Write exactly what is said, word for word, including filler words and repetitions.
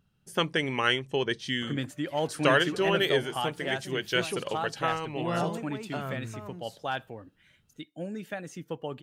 something mindful that you it's the all started doing it? Is it something that you adjusted over time? Or all twenty-two um, fantasy football platform. It's the only fantasy football